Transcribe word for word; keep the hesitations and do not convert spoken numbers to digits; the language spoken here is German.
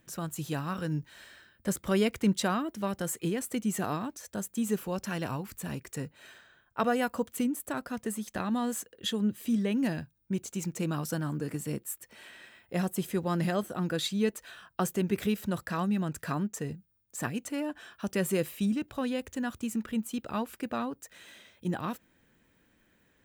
zwanzig Jahren. Das Projekt im Chart war das erste dieser Art, das diese Vorteile aufzeigte. Aber Jakob Zinstag hatte sich damals schon viel länger mit diesem Thema auseinandergesetzt. Er hat sich für One Health engagiert, als den Begriff noch kaum jemand kannte. Seither hat er sehr viele Projekte nach diesem Prinzip aufgebaut. In Af-